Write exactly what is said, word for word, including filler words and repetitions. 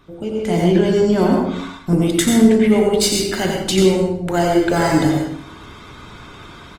Okwettanirwa ennyo mu bitundu by'obukiikaddyo bwa Uganda.